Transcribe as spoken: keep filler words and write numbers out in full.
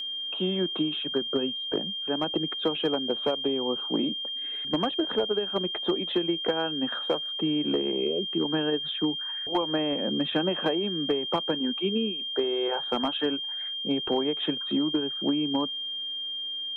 קיו יו טי שבבריסבן, למדתי מקצוע של הנדסה ביו-רפואית. ממש בתחילת הדרך המקצועית שלי כאן נחשפתי ל... הייתי אומר איזשהו אירוע משנה חיים בפאפה ניו גיני, בהשמה של פרויקט של ציוד רפואי מאוד